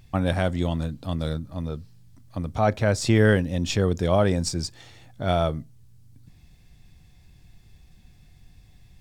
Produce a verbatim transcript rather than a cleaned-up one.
wanted to have you on the on the on the on the podcast here and, and share with the audience is um,